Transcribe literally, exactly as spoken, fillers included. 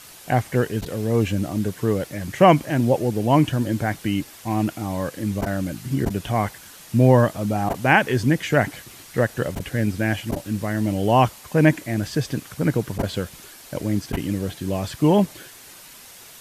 after its erosion under Pruitt and Trump, and what will the long-term impact be on our environment? Here to talk more about that is Nick Schreck, director of the Transnational Environmental Law Clinic and assistant clinical professor at Wayne State University Law School.